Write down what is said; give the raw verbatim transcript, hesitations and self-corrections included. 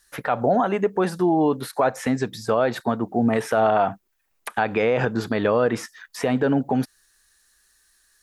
ficar bom ali depois do, dos quatrocentos episódios, quando começa a, a guerra dos melhores. Você ainda não